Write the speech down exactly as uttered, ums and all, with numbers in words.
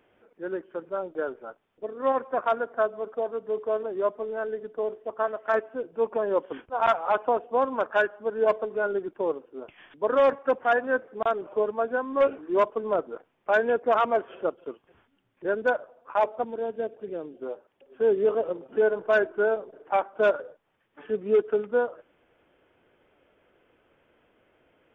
elektrdan gazdan. Birorta hali tadbirkorni do'koni yopilganligi to'g'risida qani qaysi do'kon yopildi? Asos bormi? Qaysi bir yopilganligi to'g'risida? Birorta paynet men ko'rmaganman, yopilmadi. Paynetni hammasi ishlab turdi. Endi xalqqa murojaat qilganmiz. Shu yig'im terim payti paxta pishib yetildi.